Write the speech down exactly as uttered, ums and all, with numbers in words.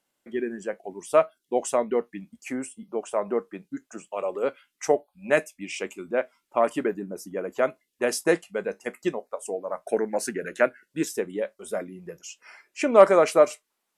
gelinecek olursa doksan dört bin iki yüz doksan dört bin üç yüz aralığı çok net bir şekilde takip edilmesi gereken, destek ve de tepki noktası olarak korunması gereken bir seviye özelliğindedir. Şimdi arkadaşlar,